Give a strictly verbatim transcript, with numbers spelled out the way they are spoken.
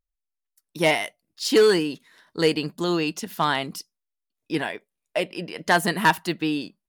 yeah, Chili leading Bluey to find, you know, it, it doesn't have to be